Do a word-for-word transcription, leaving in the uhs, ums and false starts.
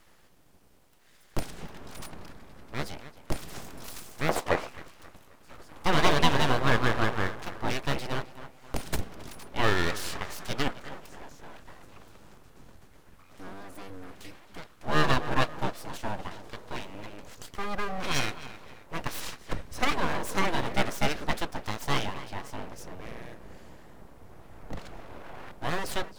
ワンショッ